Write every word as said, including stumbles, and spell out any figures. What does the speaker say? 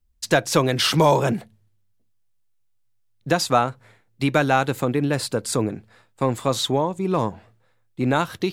Lästerzungen schmoren. Das war Die Ballade von den Lästerzungen von François Villon, die Nachdicht